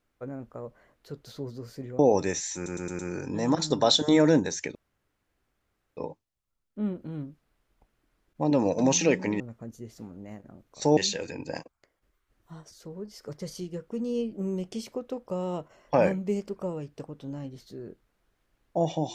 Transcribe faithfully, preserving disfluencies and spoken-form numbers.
なんか、ちょっと想像するような。そうですね。まあちょっと場所によるんですけど、うんうん。まあでも面白い国、そんなような感じですもんね、なんか。そうでしたよ、全然。あ、そうですか。私逆にメキシコとかはい。南米とかは行ったことないです。あは